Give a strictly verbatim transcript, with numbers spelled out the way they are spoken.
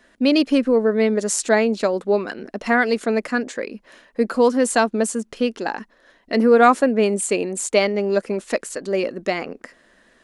Many people remembered a strange old woman, apparently from the country, who called herself Missus Pegler, and who had often been seen standing looking fixedly at the bank.